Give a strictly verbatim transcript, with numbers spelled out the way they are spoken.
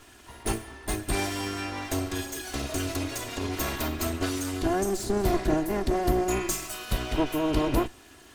ダンスの陰で心を